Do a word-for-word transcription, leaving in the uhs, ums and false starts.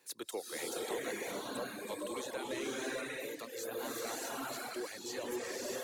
betrokken heeft. Wat, wat bedoelen ze daarmee? Dan is de aanvraag door hen zelf.